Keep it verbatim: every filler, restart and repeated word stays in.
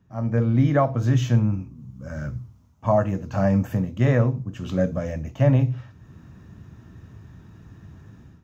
And the lead opposition uh, party at the time, Fine Gael, which was led by Enda Kenny,